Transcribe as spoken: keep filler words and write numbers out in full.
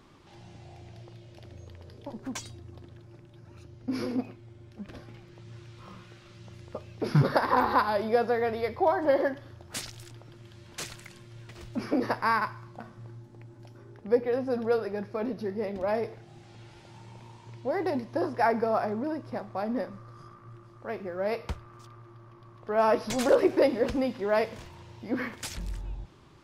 You guys are gonna get cornered. Victor, this is really good footage you're getting, right? Where did this guy go? I really can't find him. Right here, right? Bruh, you really think you're sneaky, right? You